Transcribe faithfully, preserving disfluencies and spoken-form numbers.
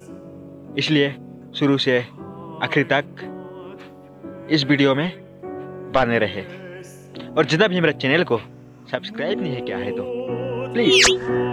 इसलिए शुरू से आखिर तक इस वीडियो में बने रहे। और जितना भी मेरे चैनल को सब्सक्राइब नहीं किया है तो प्लीज़